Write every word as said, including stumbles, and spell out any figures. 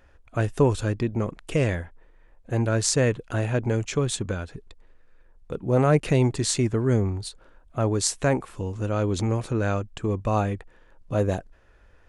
I thought I did not care, and I said I had no choice about it. But when I came to see the rooms, I was thankful that I was not allowed to abide by that